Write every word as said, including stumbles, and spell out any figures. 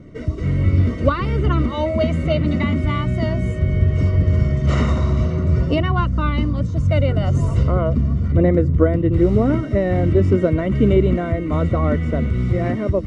Why is it I'm always saving you guys' asses? You know what, fine, let's just go do this. Uh, my name is Brandon Dumla, and this is a nineteen eighty-nine Mazda R X seven. Yeah, I have a